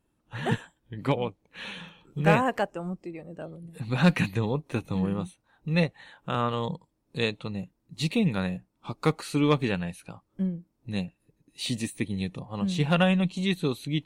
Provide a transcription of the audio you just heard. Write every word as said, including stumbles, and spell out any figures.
ゴーン。バーカって思ってるよね、多分ね。バーカって思ってたと思います。うん、ね、あの、えっとね、事件がね、発覚するわけじゃないですか。うん。ね、史実的に言うと。あの、うん、支払いの期日を過ぎ